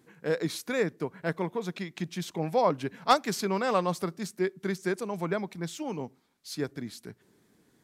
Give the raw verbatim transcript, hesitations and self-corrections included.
è, è stretto, è qualcosa che, che ci sconvolge. Anche se non è la nostra triste, tristezza, non vogliamo che nessuno sia triste.